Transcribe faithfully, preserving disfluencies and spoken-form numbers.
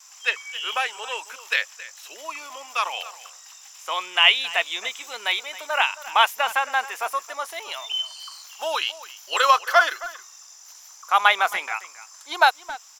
でうまいものを食ってそういうもんだろう。そんないい旅夢気分なイベントなら増田さんなんて誘ってませんよ。もういい、俺は帰る。構いませんが今